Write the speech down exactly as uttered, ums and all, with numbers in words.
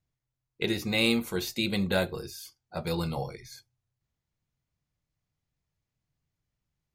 It is named for Stephen Douglas of Illinois.